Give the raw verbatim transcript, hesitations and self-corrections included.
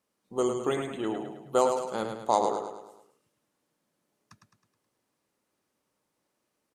will bring you wealth and power.